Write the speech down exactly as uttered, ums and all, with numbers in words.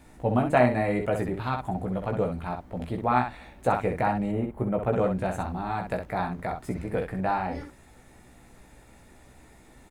ผมมั่นใจในประสิทธิภาพของคุณนพดลครับผมคิดว่าจากเหตุการณ์นี้คุณนพดลจะสามารถจัดการกับสิ่งที่เกิดขึ้นได้